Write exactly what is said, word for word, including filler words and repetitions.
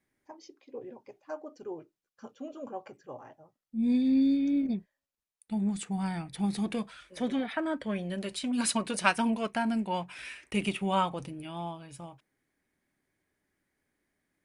삼십 킬로미터 이렇게 타고 들어올, 가- 종종 그렇게 들어와요. 음, 너무 좋아요. 저, 저도, 네. 저도 하나 더 있는데 취미가 저도 자전거 타는 거 되게 좋아하거든요. 그래서